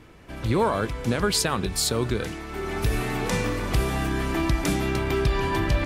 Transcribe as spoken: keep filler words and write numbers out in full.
Your art never sounded so good.